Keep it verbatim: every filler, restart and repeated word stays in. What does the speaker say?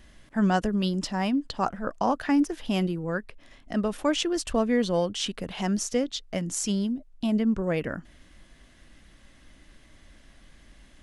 Her mother, meantime, taught her all kinds of handiwork, and before she was twelve years old, she could hemstitch and seam and embroider.